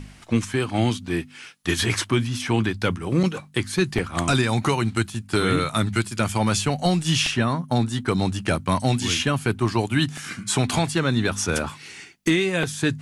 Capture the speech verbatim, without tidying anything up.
conférences, des, des expositions, des tables rondes, et cetera. Allez, encore une petite, euh, oui. une petite information. Andy Chien, Andy comme handicap, hein. Andy oui. Chien fête aujourd'hui son trentième anniversaire. Et à cette